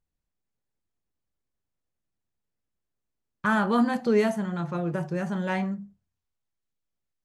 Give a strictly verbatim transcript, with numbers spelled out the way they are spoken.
Ah, vos no estudiás en una facultad, estudiás online.